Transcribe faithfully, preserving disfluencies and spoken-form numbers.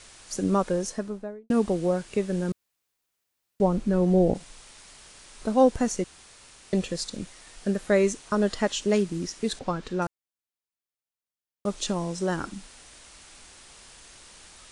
and mothers have a very noble work given them. Want no more. The whole passage is interesting, and the phrase unattached ladies is quite delightful. Of Charles Lamb.